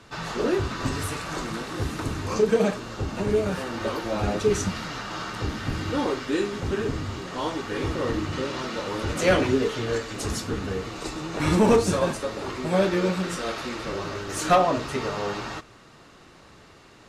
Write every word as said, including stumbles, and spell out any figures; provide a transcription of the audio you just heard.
Really? So do I. I'm going to wow. Jason. No, did you put it on the bank or you put it on the oil? It's on the here. It's a spring break. What am I doing? It's not clean for a while. It's how I want to take it home.